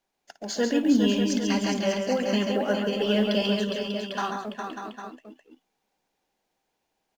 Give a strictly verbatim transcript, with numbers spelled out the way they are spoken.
also be used as an export example of video games with talk.